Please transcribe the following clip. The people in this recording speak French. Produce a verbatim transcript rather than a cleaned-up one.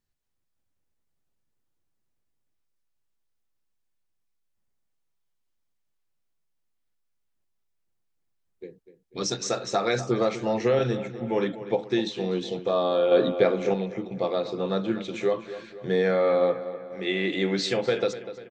Bon, ça, ça- ça reste vachement jeune et du coup, bon, les coups portés, ils sont, ils sont pas euh, hyper durs non plus comparé à ceux d'un adulte, tu vois. Mais, euh, mais et aussi, en fait, à